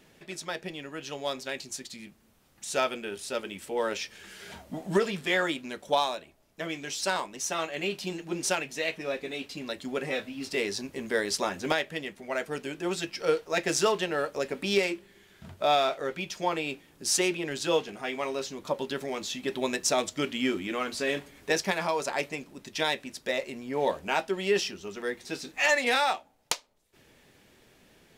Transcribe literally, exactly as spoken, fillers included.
Beats, in my opinion, original ones, nineteen sixty-seven to seventy-four-ish, really varied in their quality. I mean, their sound. They sound, an eighteen wouldn't sound exactly like an eighteen like you would have these days in, in various lines. In my opinion, from what I've heard, there, there was a, uh, like a Zildjian or like a B eight uh, or a B twenty, a Sabian or Zildjian, how you want to listen to a couple different ones so you get the one that sounds good to you. You know what I'm saying? That's kind of how it was, I think, with the Giant Beats bat in your. Not the reissues. Those are very consistent. Anyhow!